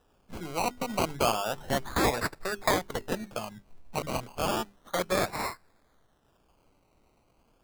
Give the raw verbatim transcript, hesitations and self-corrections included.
He ranks among the and highest per capita income among all Pradesh.